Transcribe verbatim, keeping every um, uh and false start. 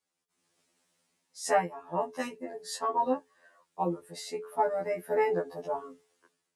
Sy ha hantekeningen sammele om in fersyk foar in referindum te dwaan.